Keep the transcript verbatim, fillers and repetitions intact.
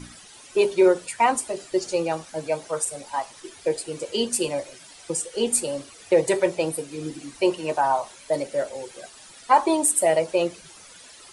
if you're transitioning young, a young person at thirteen to eighteen or close to eighteen, there are different things that you need to be thinking about than if they're older. That being said, I think